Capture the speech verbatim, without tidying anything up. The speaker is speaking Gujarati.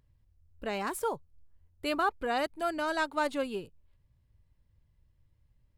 પ્રયાસો? તેમાં પ્રયત્નો ન લાગવા જોઈએ.